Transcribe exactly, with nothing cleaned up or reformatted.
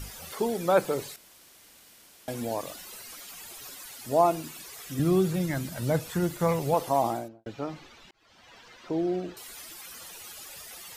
two methods in water. One, using an electrical water ionizer. Two,